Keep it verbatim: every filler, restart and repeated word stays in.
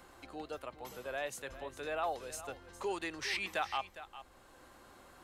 Coda tra Pontedera Est e Pontedera Ovest, code in uscita a